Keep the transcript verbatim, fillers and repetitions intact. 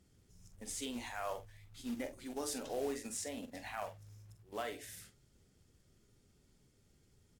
and seeing how he ne- he wasn't always insane, and how life